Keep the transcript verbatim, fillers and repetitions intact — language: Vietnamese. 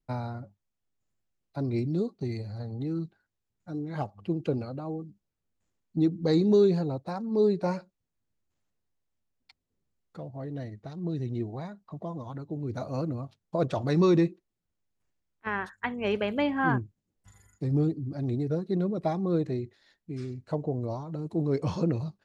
À, anh nghĩ nước thì hình như anh đã học chương trình ở đâu như bảy mươi hay là tám mươi ta. Câu hỏi này tám mươi thì nhiều quá, không có ngõ để con người ta ở nữa. Thôi anh chọn bảy mươi đi. À, anh nghĩ bảy mươi ha. Ừ. bảy mươi anh nghĩ như thế, chứ nếu mà tám mươi thì thì không còn ngõ để con người ở nữa.